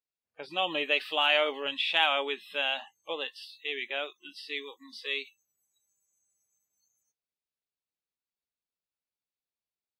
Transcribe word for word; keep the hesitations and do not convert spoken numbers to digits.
Because normally they fly over and shower with uh, bullets. Here we go. Let's see what we can see.